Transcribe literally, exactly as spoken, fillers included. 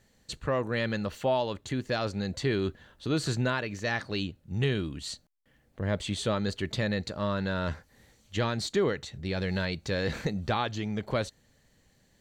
program in the fall of two thousand two, so this is not exactly news. Perhaps you saw Mister Tennant on uh, Jon Stewart the other night, uh, dodging the question.